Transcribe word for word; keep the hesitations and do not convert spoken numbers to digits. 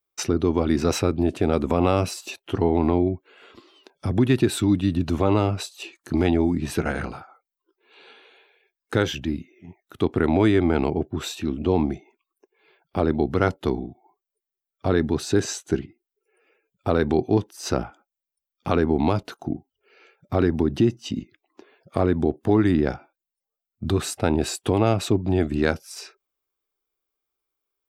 sledovali zasadnete na dvanásť trónov a budete súdiť dvanásť kmeňov Izraela. Každý, kto pre moje meno opustil domy, alebo bratov, alebo sestry, alebo otca, alebo matku, alebo deti, alebo polia, dostane stonásobne viac